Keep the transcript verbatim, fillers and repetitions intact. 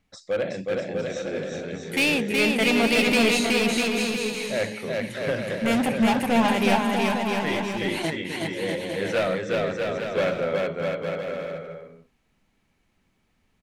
Trasparente. Sì, diventeremo dei pesci. Ecco, ecco. Dentro l'acquario. Sì, sì, sì, sì, esatto, esatto, esatto. Guarda, guarda, guarda.